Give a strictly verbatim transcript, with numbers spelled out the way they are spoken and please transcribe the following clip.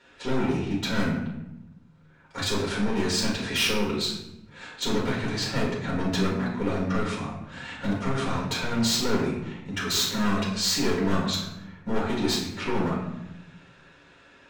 Slowly he turned. I saw the familiar scent of his shoulders, saw the back of his head come into an aquiline profile, and the profile turned slowly into a scarred, seared mask, more hideously clawing.